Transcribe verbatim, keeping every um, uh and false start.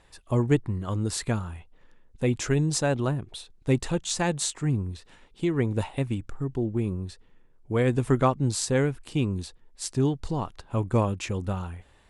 are written on the sky. They trim sad lamps, they touch sad strings, hearing the heavy purple wings, where the forgotten seraph kings still plot how God shall die.